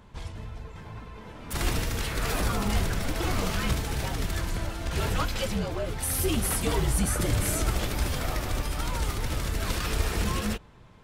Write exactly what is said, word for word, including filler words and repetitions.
You're not getting away. Cease your resistance.